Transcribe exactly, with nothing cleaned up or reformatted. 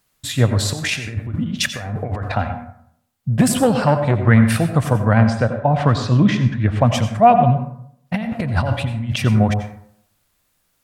so you have associated with each brand over time. This will help your brain filter for brands that offer a solution to your functional problem and can help you meet your motion.